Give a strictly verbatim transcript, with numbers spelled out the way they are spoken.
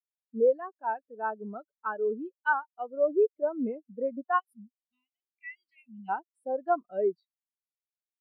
मेलाकार्ट रागमक आरोही आ अवरोही क्रममे दृढ़तासँ गायन कयल जाय बला सरगम अछि।